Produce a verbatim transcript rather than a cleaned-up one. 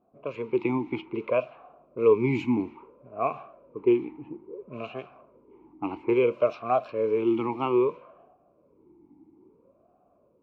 Siempre tengo que explicar lo mismo, ¿no? Porque, no sé, al hacer el personaje del drogado,